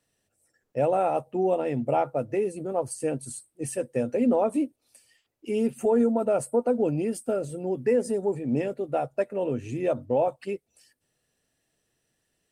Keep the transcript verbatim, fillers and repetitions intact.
Ela atua na Embrapa desde mil novecentos e setenta e nove e foi uma das protagonistas no desenvolvimento da tecnologia Block